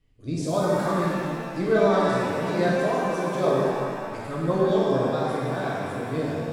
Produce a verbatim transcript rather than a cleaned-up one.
When he saw them coming, he realized that what he had thought was a joke had become no longer a laughing matter for him.